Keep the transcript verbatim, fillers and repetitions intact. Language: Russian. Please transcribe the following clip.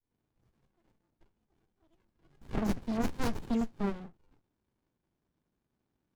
Трансляция вслепую.